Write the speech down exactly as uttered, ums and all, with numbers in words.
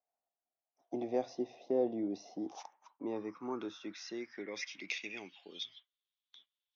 Il versifia lui aussi, mais avec moins de succès que lorsqu'il écrivait en prose.